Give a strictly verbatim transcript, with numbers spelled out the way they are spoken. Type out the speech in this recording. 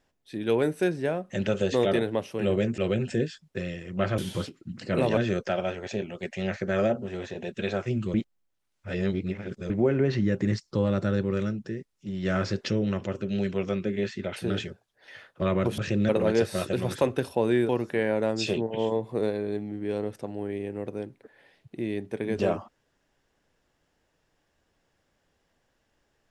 Si lo vences ya Entonces, no claro, tienes más lo, sueño. ven- lo vences, te vas a, pues claro, La ya si ba- lo tardas, yo qué sé, lo que tengas que tardar, pues yo qué sé, de tres a cinco y ahí te vuelves y ya tienes toda la tarde por delante y ya has hecho una parte muy importante que es ir al sí. gimnasio. Toda la parte Pues del gimnasio la verdad que aprovechas para es, hacer es lo que sea. bastante jodido porque ahora Sí, mismo eh, mi vida no está muy en orden. Y entre que tengo ya.